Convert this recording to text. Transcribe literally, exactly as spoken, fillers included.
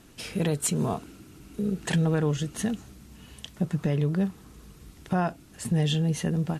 recimo Trnove ružice, pa Pepeljuga, pa Snežana i sedam para.